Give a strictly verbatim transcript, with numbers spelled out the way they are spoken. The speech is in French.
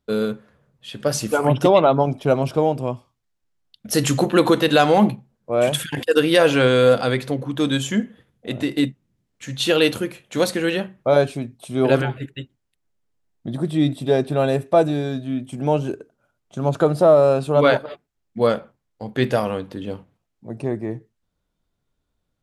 euh, je sais pas, c'est Tu la manges fruité. comment la mangue? Tu la manges comment toi? Tu sais, tu coupes le côté de la mangue, tu te Ouais. fais un quadrillage euh, avec ton couteau dessus et, Ouais, t'es- et tu tires les trucs. Tu vois ce que je veux dire? ouais, tu, tu le C'est la même retournes. technique. Mais du coup, tu, tu, l'as- tu l'enlèves pas de, du, tu le manges, tu le manges comme ça euh, sur la Ouais, peau. ouais, en pétard, j'ai envie de te dire. Ok, ok.